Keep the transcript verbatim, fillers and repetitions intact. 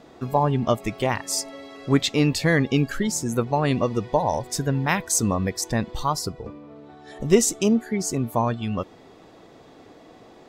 the volume of the gas, which in turn increases the volume of the ball to the maximum extent possible. This increase in volume of